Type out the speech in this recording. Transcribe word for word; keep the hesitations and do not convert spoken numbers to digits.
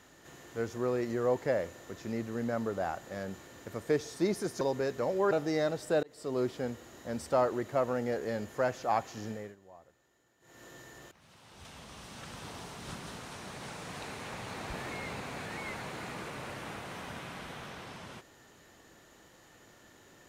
There's really, you're okay, but you need to remember that. And if a fish ceases a little bit, don't worry about the anesthetic solution and start recovering it in fresh oxygenated water.